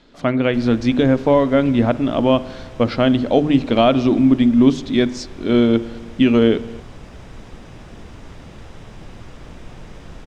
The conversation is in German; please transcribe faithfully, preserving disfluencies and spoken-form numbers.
Frankreich ist als Sieger hervorgegangen, die hatten aber wahrscheinlich auch nicht gerade so unbedingt Lust, jetzt äh, ihre